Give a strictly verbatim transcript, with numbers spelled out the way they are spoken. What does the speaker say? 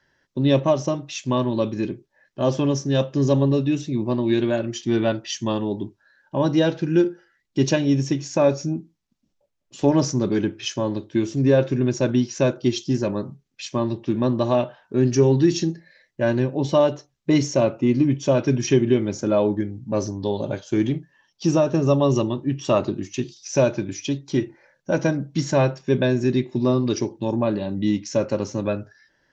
Bunu yaparsam pişman olabilirim. Daha sonrasında yaptığın zaman da diyorsun ki bu bana uyarı vermişti ve ben pişman oldum. Ama diğer türlü geçen yedi sekiz saatin sonrasında böyle bir pişmanlık duyuyorsun. Diğer türlü mesela bir iki saat geçtiği zaman pişmanlık duyman daha önce olduğu için yani o saat beş saat değil de üç saate düşebiliyor mesela o gün bazında olarak söyleyeyim. Ki zaten zaman zaman üç saate düşecek, iki saate düşecek ki zaten bir saat ve benzeri kullanım da çok normal yani bir iki saat arasında ben